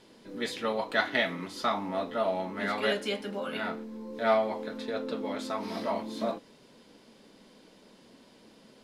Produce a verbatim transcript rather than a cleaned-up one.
Vi skulle åka hem samma dag. Men vi skulle jag vet, till Göteborg. Ja, jag åker till Göteborg samma dag. Så att